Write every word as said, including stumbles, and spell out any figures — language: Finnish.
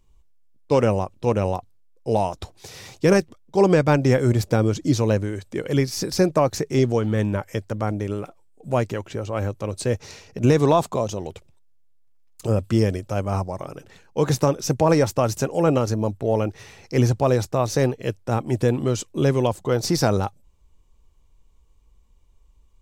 todella, todella laatu. Ja näitä kolmea bändiä yhdistää myös iso levyyhtiö, eli sen taakse ei voi mennä, että bändillä vaikeuksia olisi aiheuttanut se, että levylafka olisi ollut pieni tai vähävarainen. Oikeastaan se paljastaa sitten sen olennaisimman puolen, eli se paljastaa sen, että miten myös levylafkojen sisällä